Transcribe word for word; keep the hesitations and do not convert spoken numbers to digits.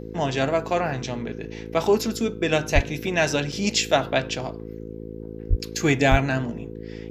ماجرا و کار رو انجام بده و خودت رو توی بلا تکلیفی نذار. هیچ وقت بچه‌ها توی در نمونین.